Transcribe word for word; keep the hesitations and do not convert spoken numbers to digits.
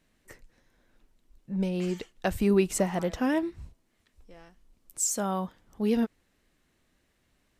made a few weeks ahead of time. Yeah. So we haven't